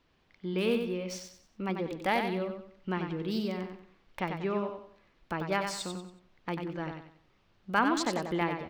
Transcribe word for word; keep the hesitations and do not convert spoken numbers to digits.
leyes, mayoritario, mayoría, cayó, payaso, ayudar. Vamos a la playa.